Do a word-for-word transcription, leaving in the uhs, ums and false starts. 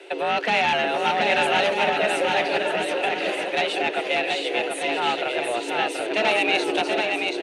Graliśmy jako pierwsi, no trochę było stresu. Tyle ile miejscu czasu, tyle ile miejscu.